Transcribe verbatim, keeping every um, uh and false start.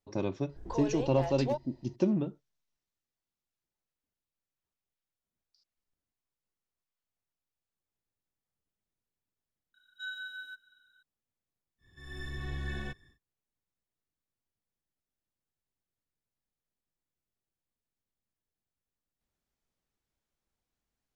tarafı. Sen hiç o taraflara git, gittin mi?